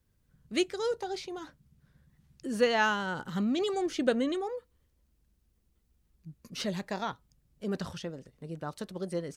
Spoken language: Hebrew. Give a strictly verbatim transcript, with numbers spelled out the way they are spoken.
ויקראו את הרשימה. זה המינימום שבמינימום של הכרה, אם אתה חושב על זה. נגיד, בארצות הברית זה